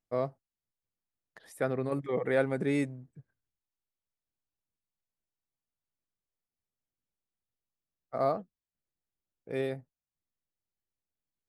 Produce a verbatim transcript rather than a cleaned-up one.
اه، كريستيانو رونالدو ريال مدريد. اه. ايه.